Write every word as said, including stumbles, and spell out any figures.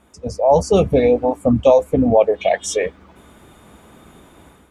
is also available from Dolphin Water Taxi.